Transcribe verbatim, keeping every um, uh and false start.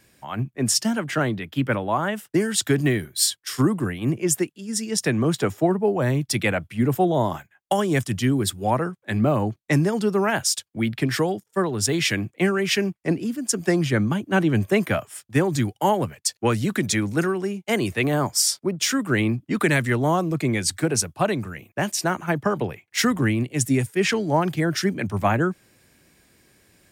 on. Instead of trying to keep it alive, there's good news. TruGreen is the easiest and most affordable way to get a beautiful lawn. All you have to do is water and mow, and they'll do the rest. Weed control, fertilization, aeration, and even some things you might not even think of. They'll do all of it, while you can do literally anything else. With TruGreen, you can have your lawn looking as good as a putting green. That's not hyperbole. TruGreen is the official lawn care treatment provider